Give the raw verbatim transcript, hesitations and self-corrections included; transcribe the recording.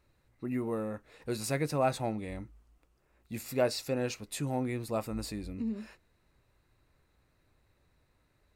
when you were, it was the second to last home game. You guys finished with two home games left in the season. Mm-hmm.